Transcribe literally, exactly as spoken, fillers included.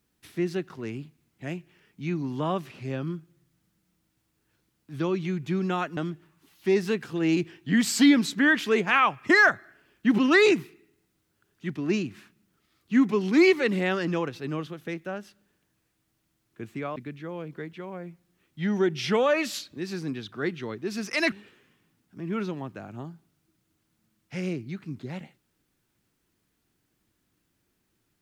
physically, okay? You love him, though you do not know him physically. You see him spiritually. How? Here. You believe. You believe. You believe in him. And notice, and notice what faith does? Good theology, good joy, great joy. You rejoice. This isn't just great joy. This is in a... I mean, who doesn't want that, huh? Hey, you can get it.